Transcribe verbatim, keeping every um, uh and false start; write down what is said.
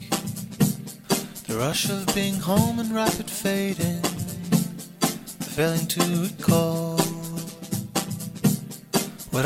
The rush of being home and rapid fading, failing to recall